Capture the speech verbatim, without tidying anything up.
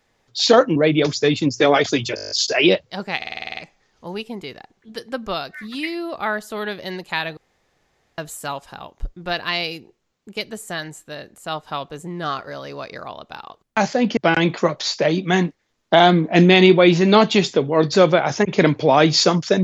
Certain radio stations, they'll actually just say it. Okay. Well, we can do that. The, the book, you are sort of in the category of self-help, but I get the sense that self-help is not really what you're all about. I think a bankrupt statement, um, in many ways, and not just the words of it, I think it implies something.